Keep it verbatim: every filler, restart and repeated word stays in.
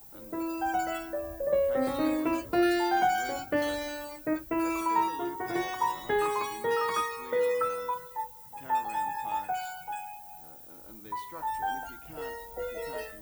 structure, and if you can't, if you can't